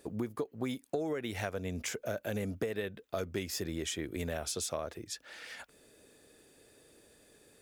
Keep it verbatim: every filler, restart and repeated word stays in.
we've got we already have an int- uh, an embedded obesity issue in our societies.